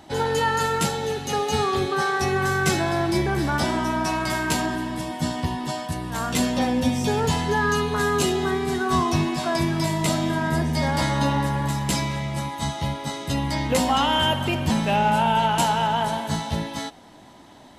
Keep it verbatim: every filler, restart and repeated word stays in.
Lumapit ka